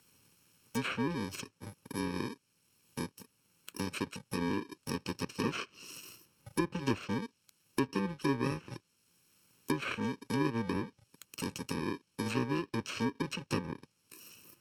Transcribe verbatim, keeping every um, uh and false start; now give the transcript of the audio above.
Ici, le ruban, vous avez au-dessus une petite table.